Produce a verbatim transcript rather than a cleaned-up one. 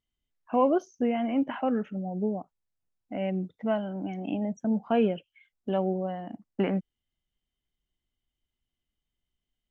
هو بص، يعني انت حر في الموضوع. آه، بتبقى يعني ايه، الانسان مخير. لو آه، الإنسان